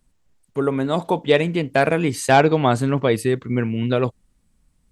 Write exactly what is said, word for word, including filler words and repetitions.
Por lo menos copiar e intentar realizar como hacen los países de primer mundo a los